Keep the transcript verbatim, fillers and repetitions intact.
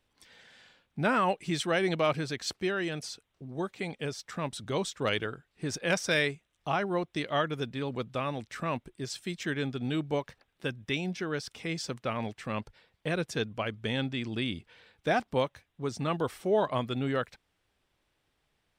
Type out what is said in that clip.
Now he's writing about his experience working as Trump's ghostwriter. His essay, I Wrote the Art of the Deal with Donald Trump, is featured in the new book, The Dangerous Case of Donald Trump, edited by Bandy Lee. That book was number four on the New York